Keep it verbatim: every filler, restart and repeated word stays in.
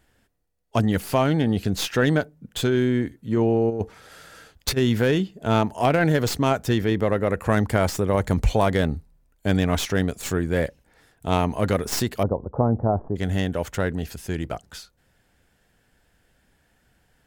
on your phone and you can stream it to your T V. Um, I don't have a smart T V, but I got a Chromecast that I can plug in, and then I stream it through that. Um, I got it sick. I got the Chromecast second hand off Trade Me for thirty bucks.